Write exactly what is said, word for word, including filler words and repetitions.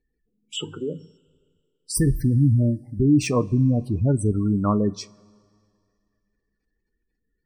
शुक्रिया। सिर्फ यही है देश और दुनिया की हर ज़रूरी नॉलेज